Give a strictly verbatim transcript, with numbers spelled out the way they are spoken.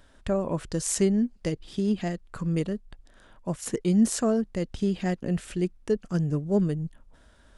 of the sin that he had committed, of the insult that he had inflicted on the woman.